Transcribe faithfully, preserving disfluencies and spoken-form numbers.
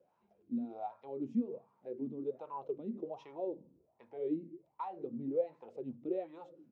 la evolución del Producto Bruto Interno de nuestro país, cómo llegó el P B I al dos mil veinte, a los años previos,